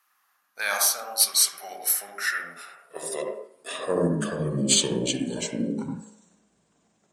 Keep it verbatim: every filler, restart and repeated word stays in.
They are cells that support the function of the parenchymal cells of that organ.